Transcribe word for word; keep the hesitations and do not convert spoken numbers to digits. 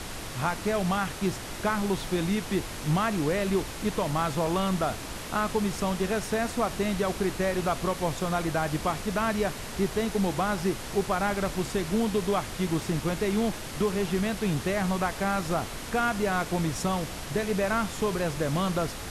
Raquel Marques, Carlos Felipe, Mário Hélio e Tomás Holanda. A comissão de recesso atende ao critério da proporcionalidade partidária e tem como base o parágrafo segundo do artigo cinquenta e um do Regimento Interno da Casa. Cabe à comissão deliberar sobre as demandas